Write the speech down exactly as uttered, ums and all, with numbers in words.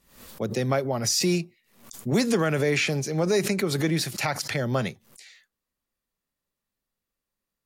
what they might want to see with the renovations, and whether they think it was a good use of taxpayer money.